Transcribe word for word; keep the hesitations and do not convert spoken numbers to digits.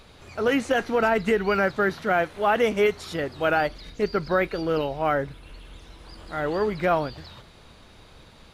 At least that's what I did when I first tried. Well, I didn't hit shit, but I hit the brake a little hard. Alright, where are we going?